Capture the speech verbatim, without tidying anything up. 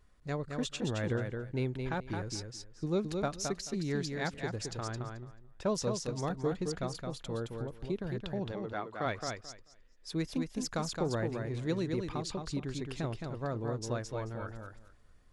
Now a Christian writer named Papias, who lived about sixty years after this time, tells us that Mark wrote his gospel story from what Peter had told him about Christ. So we think this gospel writing is really the Apostle Peter's account of our Lord's life on earth.